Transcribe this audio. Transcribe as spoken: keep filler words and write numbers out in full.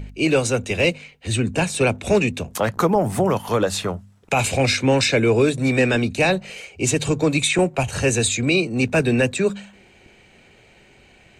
et leurs intérêts. Résultat, cela prend du temps. Comment vont leurs relations ? Pas franchement chaleureuse, ni même amicale, et cette reconduction pas très assumée n'est pas de nature